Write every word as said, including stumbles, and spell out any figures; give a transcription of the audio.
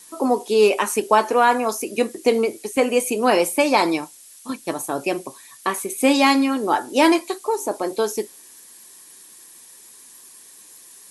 Como que hace cuatro años, yo empecé el diecinueve, seis años. ¡Ay, que ha pasado tiempo! Hace seis años no habían estas cosas, pues entonces